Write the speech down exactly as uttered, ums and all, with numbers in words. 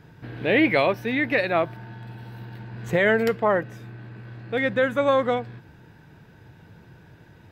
There you go. See, you're getting up. Tearing it apart. Look at, there's the logo.